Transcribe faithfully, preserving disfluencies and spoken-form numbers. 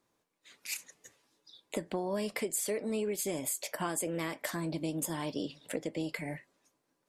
The boy could certainly resist causing that kind of anxiety for the baker.